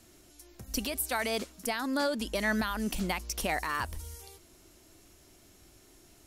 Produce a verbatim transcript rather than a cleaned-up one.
To get started, download the Intermountain Connect Care app.